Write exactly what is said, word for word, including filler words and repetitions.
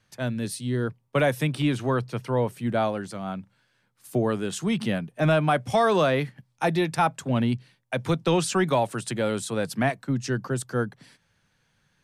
ten this year, but I think he is worth to throw a few dollars on for this weekend. And then my parlay, I did a top twenty. I put those three golfers together, so that's Matt Kuchar, Chris Kirk,